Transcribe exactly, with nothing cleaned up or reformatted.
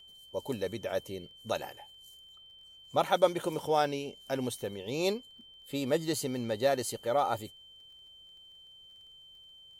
وكل بدعة ضلالة. مرحبا بكم إخواني المستمعين في مجلس من مجالس قراءة في